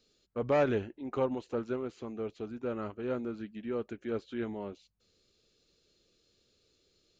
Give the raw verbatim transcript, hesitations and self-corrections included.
و بله، این کار مستلزم استانداردسازی در نحوه اندازه‌گیری عاطفی از سوی ما است.